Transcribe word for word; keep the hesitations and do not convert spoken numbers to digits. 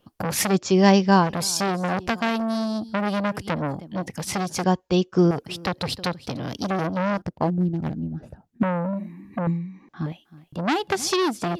こうすれ違いがあるし、まあ、お互いに悪気なくても、なんていうかすれ違っていく人と人っていうのはいるよなとか思いながら見ました。うん。うん。はい。で、ナイトシリーズで言う